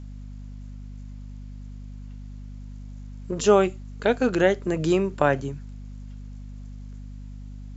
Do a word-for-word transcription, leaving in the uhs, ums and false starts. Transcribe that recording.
джой как играть на геймпаде